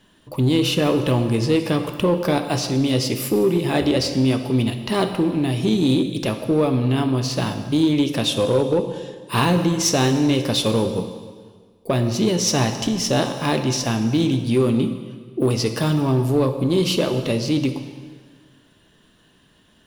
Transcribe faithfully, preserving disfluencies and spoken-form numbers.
Kunyesha utaongezeka kutoka asilimia sifuri hadi asilimia kumi na tatu, na hii itakuwa mnamo saa mbili kasorobo hadi saa nne kasorobo. Kuanzia saa tisa hadi saa mbili jioni, uwezekano wa mvua kunyesha utazidi